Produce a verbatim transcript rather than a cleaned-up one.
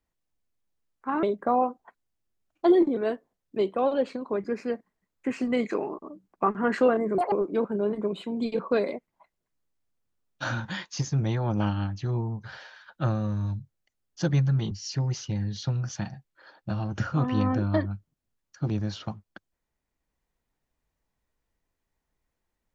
啊，美高，哎，那你们美高的生活就是就是那种网上说的那种有有很多那种兄弟会。其实没有啦，就嗯、这边的美休闲松散，然后特别啊，那的特别的爽。